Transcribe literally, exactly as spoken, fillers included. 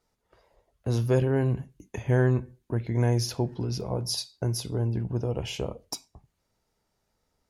As a veteran, Hearn recognized hopeless odds and surrendered without a shot.